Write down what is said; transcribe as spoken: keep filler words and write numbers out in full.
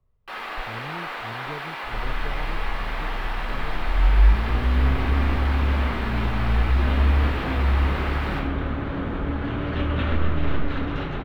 আমি পাঞ্জাবি খবর